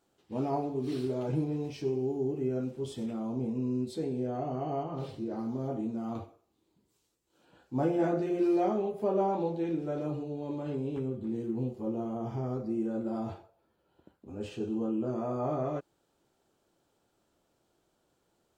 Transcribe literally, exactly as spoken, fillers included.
ونعوذ بالله من شرور أنفسنا ومن سيئات أعمالنا من يهده الله فلا مضل له ومن يضلله فلا هادي له ونشهد أن لا